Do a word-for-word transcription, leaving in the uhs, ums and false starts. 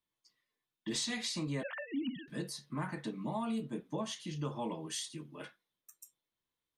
De sechstjinjierrige Elisabeth makket de manlju by boskjes de holle oer stjoer.